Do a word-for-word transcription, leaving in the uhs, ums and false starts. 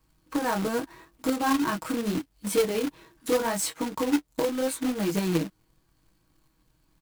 फोराबो गोबां आखुनि, जेरै जरा सिफुंखौ अलस बुंनाय जायो।